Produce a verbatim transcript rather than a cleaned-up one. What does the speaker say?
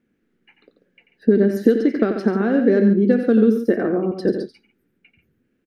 Für das vierte Quartal werden wieder Verluste erwartet.